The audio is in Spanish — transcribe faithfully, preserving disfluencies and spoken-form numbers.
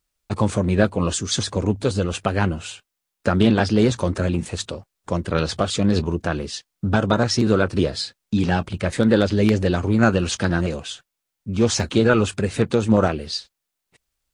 a conformidad con los usos corruptos de los paganos. También las leyes contra el incesto, contra las pasiones brutales, bárbaras idolatrías, y la aplicación de las leyes de la ruina de los cananeos. Dios adquiera los preceptos morales.